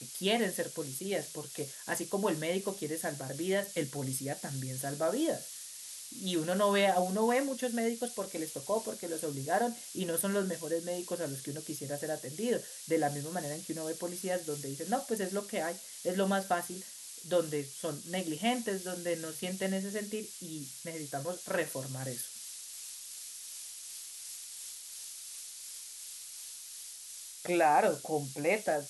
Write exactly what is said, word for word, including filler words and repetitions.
que quieren ser policías, porque así como el médico quiere salvar vidas, el policía también salva vidas. Y uno no ve, uno ve muchos médicos porque les tocó, porque los obligaron, y no son los mejores médicos a los que uno quisiera ser atendido. De la misma manera en que uno ve policías donde dicen, no, pues es lo que hay, es lo más fácil, donde son negligentes, donde no sienten ese sentir, y necesitamos reformar eso. Claro, completa.